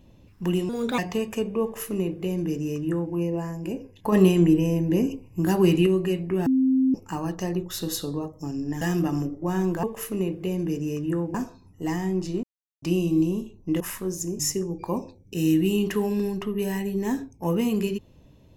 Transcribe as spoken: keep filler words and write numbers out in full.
Buli muntu ateekeddwa okufuna eddembe lye ery'obwebange ko n'emirembe nga bwe lyogeddwa awatali kusosolwa kwonna. Gamba mu ggwanga okufuna eddembe lye ery'obwa langi, ddiini, ndofuzi, nsibuko, ebintu omuntu by'alina oba engeri